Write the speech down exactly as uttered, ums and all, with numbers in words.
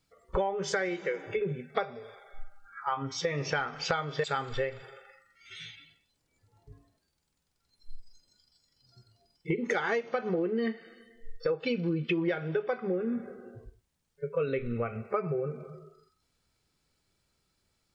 江西就經已不明，喊聲三三聲三聲。點解不滿呢？有機會做人都不滿，有個靈魂不滿。